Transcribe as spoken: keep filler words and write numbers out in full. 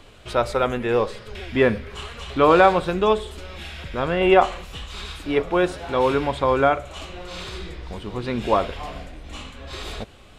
O sea, solamente dos. Bien, lo doblamos en dos, la media, y después la volvemos a doblar como si fuesen cuatro.